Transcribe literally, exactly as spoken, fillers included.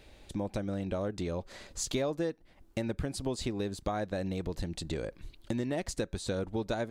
multi-million dollar deal, scaled it, and the principles he lives by that enabled him to do it. In the next episode, we'll dive